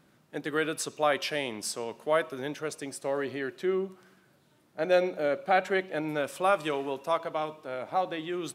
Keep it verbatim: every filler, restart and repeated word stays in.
integrated supply chains. So quite an interesting story here too. And then uh, Patrick and uh, Flavio will talk about uh, how they use